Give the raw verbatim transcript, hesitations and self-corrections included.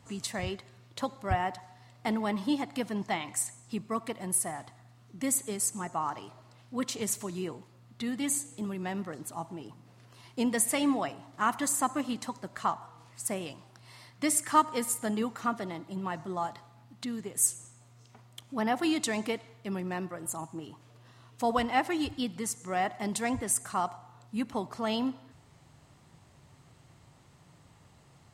betrayed, took bread, and when he had given thanks, he broke it and said, "This is my body, which is for you. Do this in remembrance of me." In the same way, after supper he took the cup, saying, "This cup is the new covenant in my blood. Do this whenever you drink it in remembrance of me. For whenever you eat this bread and drink this cup, you proclaim